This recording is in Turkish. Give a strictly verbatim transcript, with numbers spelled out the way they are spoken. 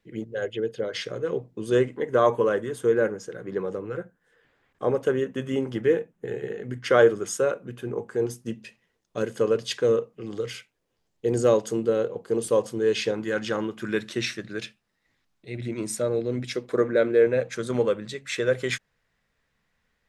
Binlerce metre aşağıda. O, uzaya gitmek daha kolay diye söyler mesela bilim adamları. Ama tabii dediğin gibi e, bütçe ayrılırsa bütün okyanus dip haritaları çıkarılır. Deniz altında, okyanus altında yaşayan diğer canlı türleri keşfedilir. Ne bileyim insanoğlunun birçok problemlerine çözüm olabilecek bir şeyler keşfedilir.